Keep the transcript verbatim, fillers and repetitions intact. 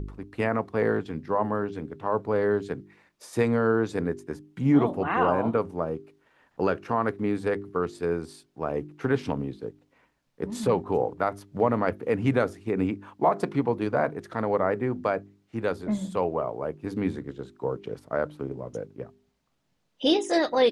piano players and drummers and guitar players and singers, and it's this beautiful oh, wow. blend of like electronic music versus like traditional music. It's mm. so cool. That's one of my, and he does, he, and he, lots of people do that. It's kind of what I do, but he does it mm. so well. Like his music is just gorgeous. I absolutely love it. Yeah. He's a, like,